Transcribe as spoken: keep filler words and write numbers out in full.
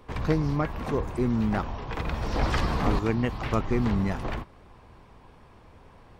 qimmatku imnaq agniq pakimña